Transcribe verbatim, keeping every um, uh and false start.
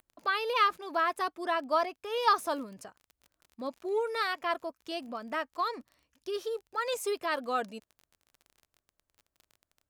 तपाईँले आफ्नो वाचा पुरा गरेकै असल हुन्छ। म पूर्ण आकारको केकभन्दा कम केही पनि स्वीकार गर्दिनँ।